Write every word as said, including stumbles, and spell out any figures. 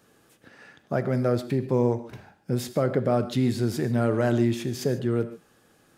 Like when those people spoke about Jesus in a rally, she said, you're a